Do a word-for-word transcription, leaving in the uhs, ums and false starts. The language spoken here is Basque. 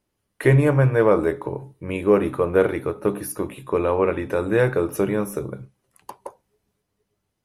Kenya mendebaldeko Migori konderriko tokiz tokiko laborari taldeak galtzorian zeuden.